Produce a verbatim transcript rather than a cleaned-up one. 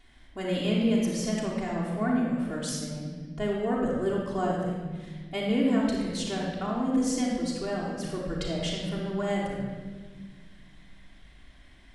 When the Indians of Central California were first seen, they wore but little clothing and knew how to construct only the simplest dwellings for protection from the weather.